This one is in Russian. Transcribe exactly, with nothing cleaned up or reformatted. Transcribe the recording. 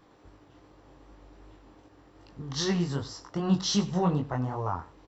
джизус ты ничего не поняла